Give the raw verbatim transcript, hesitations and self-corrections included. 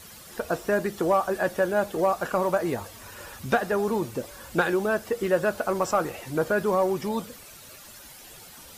الثابت والآتالات والكهربائية. بعد ورود معلومات إلى ذات المصالح مفادها وجود